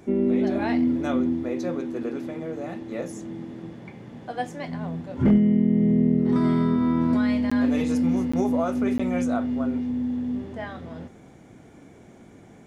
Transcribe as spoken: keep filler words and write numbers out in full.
Major. Is that right? No, major with the little finger there. Yes. Oh, that's me. Oh, good. And then minor. And then you just move move all three fingers up. One. Down one.